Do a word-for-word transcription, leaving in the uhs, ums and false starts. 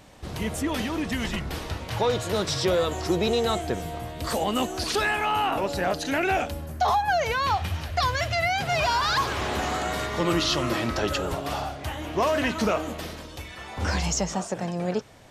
月曜夜じゅうじ。こいつの父親はクビになってるんだ。このクソ野郎！どうせ熱くなるな。トムよ、トム・クルーズよ。このミッションの変態長はワーリビックだ。これじゃさすがに無理。